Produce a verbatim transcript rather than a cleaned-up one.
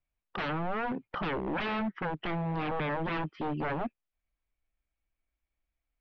講台灣附近有冇幼稚園？